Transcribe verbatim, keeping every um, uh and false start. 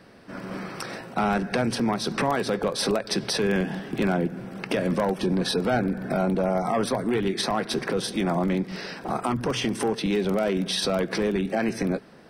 And then, to my surprise, I got selected to, you know, get involved in this event, and uh, I was like really excited because, you know, I mean, I'm pushing forty years of age, so clearly anything that